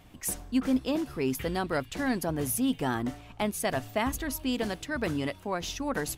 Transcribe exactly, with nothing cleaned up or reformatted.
You can increase the number of turns on the Z gun and set a faster speed on the turbine unit for a shorter